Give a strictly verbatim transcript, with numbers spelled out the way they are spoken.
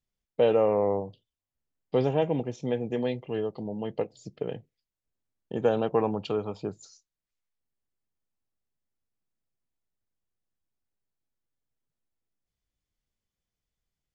pero pues ajá, como que sí me sentí muy incluido, como muy partícipe de. Y también me acuerdo mucho de esas fiestas.